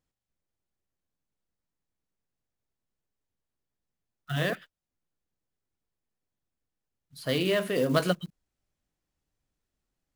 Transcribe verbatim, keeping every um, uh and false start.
है सही है फिर मतलब।